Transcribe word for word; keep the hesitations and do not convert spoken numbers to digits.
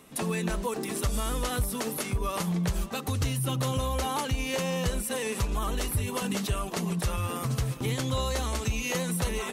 Tuena potiza mavasukiwa bakutisa kolola liense maliziwa ni changuta yengo ya liense